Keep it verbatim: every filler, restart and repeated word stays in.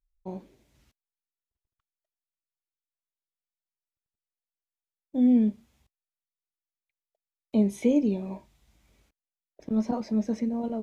Mm, ¿en serio? Se me está, se me está haciendo agua la